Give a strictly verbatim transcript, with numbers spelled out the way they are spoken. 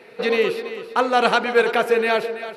জিনিস আল্লাহর হাবিবের কাছে নিয়ে আস